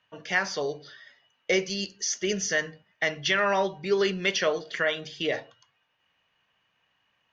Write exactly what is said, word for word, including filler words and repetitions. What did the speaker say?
Castle, Eddie Stinson and General Billy Mitchell trained here.